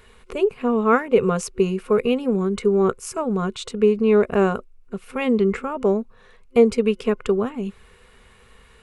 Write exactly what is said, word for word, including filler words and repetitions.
Think how hard it must be for anyone to want so much to be near a, a friend in trouble and to be kept away.